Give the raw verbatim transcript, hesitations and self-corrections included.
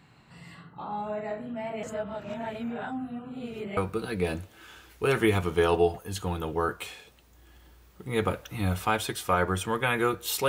But again, whatever you have available is going to work. We're going to get about you know, five, six fibers, and we're going to go slightly